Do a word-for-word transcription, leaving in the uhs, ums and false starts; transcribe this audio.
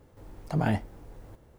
ทำไม